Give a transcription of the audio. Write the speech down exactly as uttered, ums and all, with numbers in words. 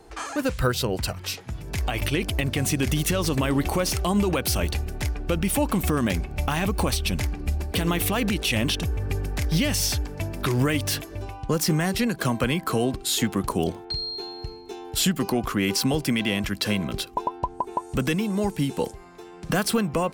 with a personal touch. I click and can see the details of my request on the website. But before confirming, I have a question. Can my flight be changed? Yes! Great! Let's imagine a company called Supercool. Supercool creates multimedia entertainment. But they need more people. That's when Bob